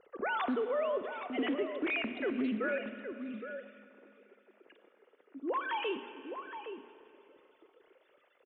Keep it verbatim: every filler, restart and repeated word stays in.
around the world and has experienced a rebirth. Why? Why?